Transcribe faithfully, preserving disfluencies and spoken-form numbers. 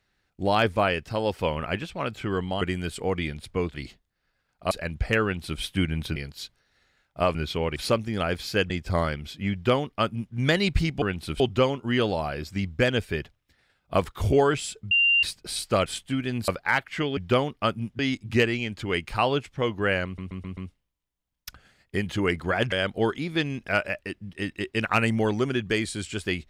live via telephone. I just wanted to remind this audience, both the us and parents of students of this audience, something that I've said many times. You don't, uh, many people don't realize the benefit of course-based study. Students of actually don't uh, be getting into a college program, into a grad program, or even uh, it, it, it, on a more limited basis, just a